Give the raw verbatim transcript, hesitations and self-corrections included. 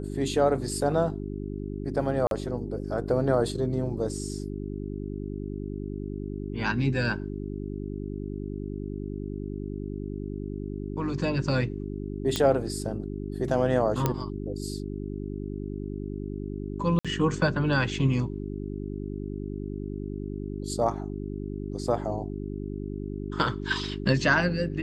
في شهر في السنة في تمانية وعشرين ب... تمانية وعشرين يوم بس. يعني إيه ده؟ قوله تاني طيب. في شهر في السنة في تمانية وعشرين اه يوم بس. كل الشهور فيها تمانية وعشرين يوم. صح، ده صح اهو. مش عارف